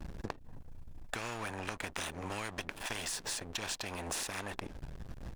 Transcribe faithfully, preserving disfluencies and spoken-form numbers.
Go and look at that morbid face suggesting insanity.